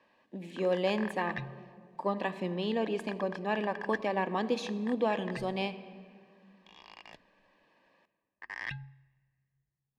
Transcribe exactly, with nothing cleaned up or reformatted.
Violența contra femeilor este în continuare la cote alarmante și nu doar în zone